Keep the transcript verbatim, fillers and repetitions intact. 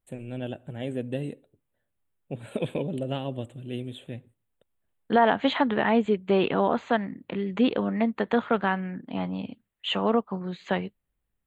ان انا لا انا عايز اتضايق. ولا ده عبط ولا ايه؟ مش فاهم. لا لا، مفيش حد بيبقى عايز يتضايق. هو اصلا الضيق وان انت تخرج عن يعني شعورك والسيطرة